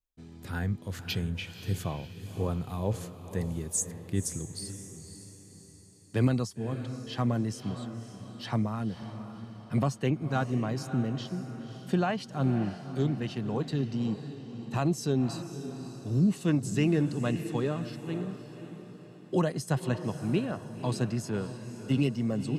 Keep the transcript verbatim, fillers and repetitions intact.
Time of Change T V. Ohren auf, denn jetzt geht's los. Wenn man das Wort Schamanismus, Schamane, an was denken da die meisten Menschen? Vielleicht an irgendwelche Leute, die tanzend, rufend, singend um ein Feuer springen? Oder ist da vielleicht noch mehr, außer diese Dinge, die man so